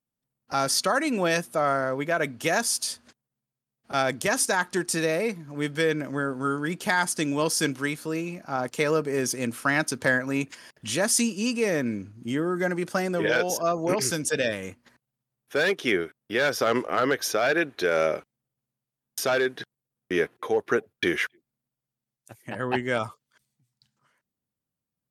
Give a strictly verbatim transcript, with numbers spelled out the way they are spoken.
Uh, starting with, uh, we got a guest uh, guest actor today. We've been we're we're recasting Wilson briefly. Uh, Caleb is in France apparently. Jesse Egan, you're going to be playing the yes. role of Wilson today. Thank you. Yes, I'm I'm excited. Uh, excited to be a corporate douche. There we go.